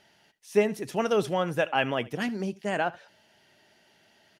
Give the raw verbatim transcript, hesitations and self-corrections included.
since it's one of those ones that I'm like, did I make that up?